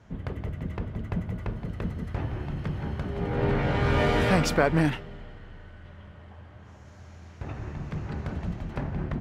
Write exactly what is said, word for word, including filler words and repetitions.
Thanks, Batman.